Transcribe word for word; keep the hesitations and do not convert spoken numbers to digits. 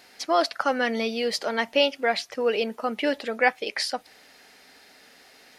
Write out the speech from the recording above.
It is most commonly used on a paintbrush tool in computer graphics software.